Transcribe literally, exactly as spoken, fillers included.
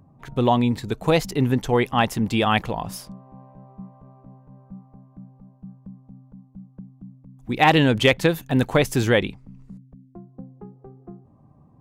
belonging to the Quest Inventory Item D I class. We add an objective and the quest is ready.